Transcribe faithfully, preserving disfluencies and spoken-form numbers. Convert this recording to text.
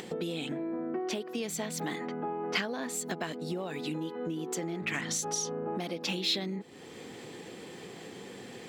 Being. Take the assessment. Tell us about your unique needs and interests. Meditation,